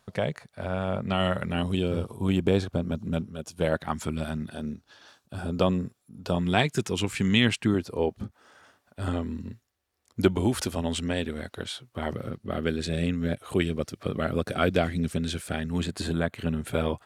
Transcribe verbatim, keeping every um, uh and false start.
kijk uh, naar, naar hoe, je, hoe je bezig bent met, met, met werk aanvullen. En, en uh, dan, dan lijkt het alsof je meer stuurt op um, de behoeften van onze medewerkers. Waar, we, waar willen ze heen groeien? Wat, waar, welke uitdagingen vinden ze fijn? Hoe zitten ze lekker in hun vel?